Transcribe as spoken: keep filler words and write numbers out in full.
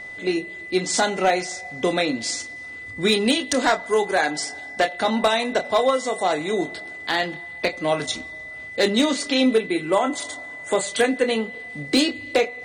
in sunrise domains. We need to have programs that combine the powers of our youth and technology. A new scheme will be launched for strengthening deep tech